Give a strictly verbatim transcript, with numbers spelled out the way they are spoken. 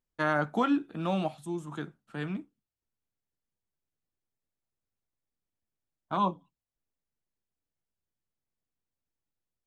ككل ان هو محظوظ وكده، فاهمني؟ اه.